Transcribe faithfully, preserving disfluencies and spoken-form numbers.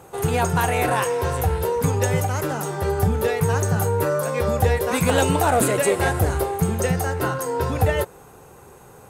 Nia Parera. Bunda Etata, Bunda Etata, oke Bunda Etata. Digelem karo sejen. Bunda Etata, Bunda